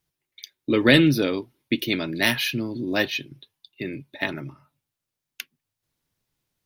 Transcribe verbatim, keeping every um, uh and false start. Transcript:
Lorenzo became a national legend in Panama.